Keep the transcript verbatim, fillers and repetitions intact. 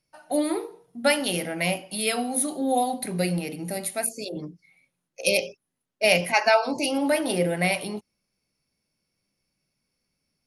um banheiro, né, e eu uso o outro banheiro, então, tipo assim, é é, cada um tem um banheiro, né.